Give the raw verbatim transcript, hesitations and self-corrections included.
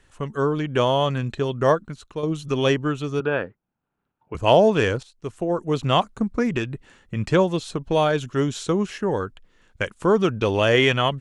from early dawn until darkness closed the labors of the day. With all this, the fort was not completed until the supplies grew so short that further delay and